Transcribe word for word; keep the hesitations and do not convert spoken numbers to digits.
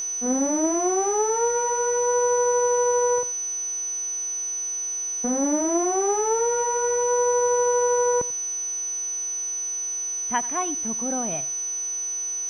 高いところへ。